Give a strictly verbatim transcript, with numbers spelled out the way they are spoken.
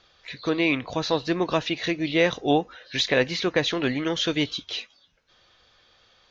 qui connaît une croissance démographique régulière au jusqu'à la dislocation de l'Union soviétique.